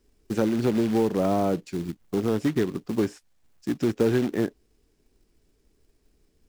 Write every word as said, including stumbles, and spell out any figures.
salen son los borrachos y cosas así, que de pronto pues, si tú estás en, en-